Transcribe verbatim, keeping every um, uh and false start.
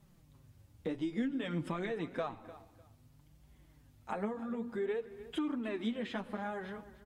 E digulnem fare de ca. Alors lo curet tourne a dire sa frase